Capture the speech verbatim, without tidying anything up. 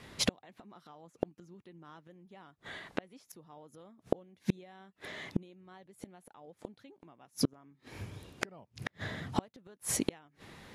ich doch einfach mal raus und besuche den Marvin, ja, bei sich zu Hause und wir nehmen mal ein bisschen was auf und trinken mal was zusammen. Genau. Heute wird's, ja,